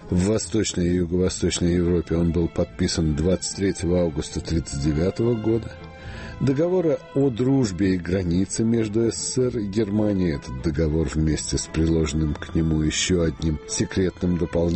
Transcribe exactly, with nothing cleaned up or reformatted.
В Восточной и Юго-Восточной Европе он был подписан двадцать третьего августа тысяча девятьсот тридцать девятого года. Договор о дружбе и границе между СССР и Германией, этот договор вместе с приложенным к нему еще одним секретным дополнением